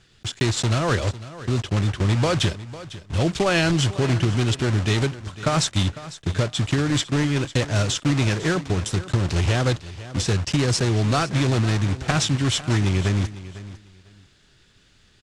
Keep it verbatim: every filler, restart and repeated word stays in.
Worst case scenario for the twenty twenty budget. No plans, according to Administrator David Koski, to cut security screening, uh, screening at airports that currently have it. He said T S A will not be eliminating passenger screening at any